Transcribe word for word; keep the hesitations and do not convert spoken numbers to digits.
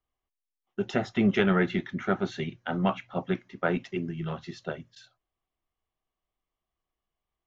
The testing generated controversy and much public debate in the United States.